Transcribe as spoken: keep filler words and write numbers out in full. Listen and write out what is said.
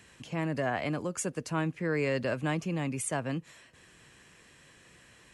Canada, and it looks at the time period of nineteen ninety-seven